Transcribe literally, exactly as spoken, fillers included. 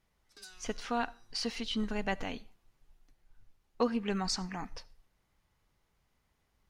Cette fois, ce fut une vraie bataille, horriblement sanglante.